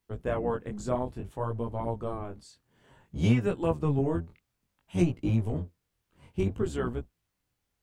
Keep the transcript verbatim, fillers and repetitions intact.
but thou art exalted far above all gods. Ye that love the Lord hate evil. He preserveth